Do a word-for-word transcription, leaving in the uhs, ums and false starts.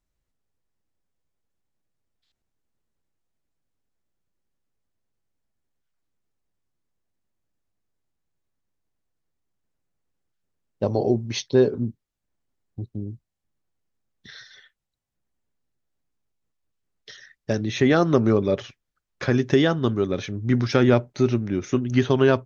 Ama o işte. Hı hı. Yani şeyi anlamıyorlar. Kaliteyi anlamıyorlar. Şimdi bir bıçağı yaptırırım diyorsun. Git ona